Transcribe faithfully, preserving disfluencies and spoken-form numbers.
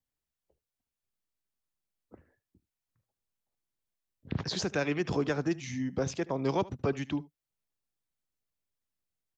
Est-ce que ça t'est arrivé de regarder du basket en Europe ou pas du tout?